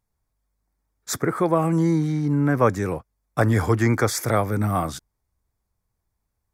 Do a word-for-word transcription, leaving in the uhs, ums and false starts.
Sprchování jí nevadilo, ani hodinka strávená